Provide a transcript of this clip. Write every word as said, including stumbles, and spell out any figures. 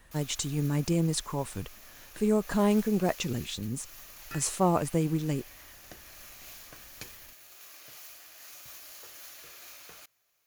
To you, my dear Miss Crawford, for your kind congratulations, as far as they relate